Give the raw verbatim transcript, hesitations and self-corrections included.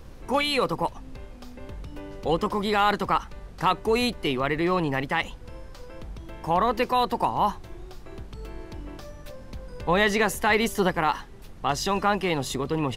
こいい男。男気があるとかかっこいいって言われるようになりたい。空手家とか？親父がスタイリストだからファッション関係の仕事にも